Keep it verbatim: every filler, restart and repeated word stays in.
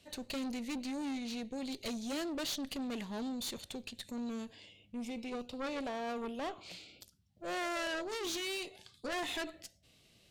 وكاين دي فيديو يجيبوا لي ايام باش نكملهم سورتو كي تكون فيديو طويله ولا. آه ويجي واحد